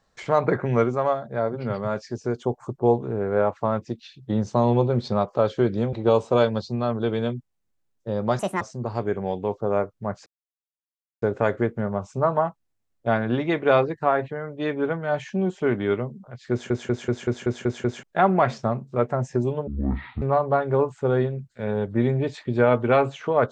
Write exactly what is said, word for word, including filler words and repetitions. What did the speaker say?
Şu an takımlarız ama ya bilmiyorum. Ben açıkçası çok futbol e, veya fanatik bir insan olmadığım için, hatta şöyle diyeyim ki Galatasaray maçından bile benim e, maç esnasında haberim oldu. O kadar maçları takip etmiyorum aslında ama yani lige birazcık hakimim diyebilirim. Yani şunu söylüyorum. Açıkçası şu, şu, şu, şu, şu, şu, şu, şu. En baştan zaten sezonun başından ben Galatasaray'ın e, birinci çıkacağı biraz şu